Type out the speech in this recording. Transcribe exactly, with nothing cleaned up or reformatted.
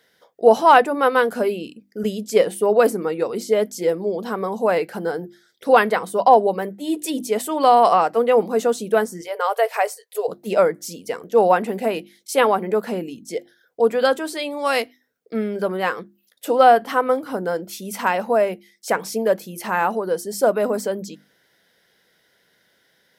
我后来就慢慢可以理解说为什么有一些节目他们会可能突然讲说哦我们第一季结束了呃，中间我们会休息一段时间然后再开始做第二季，这样就我完全可以现在完全就可以理解。我觉得就是因为嗯怎么讲，除了他们可能题材会想新的题材啊，或者是设备会升级，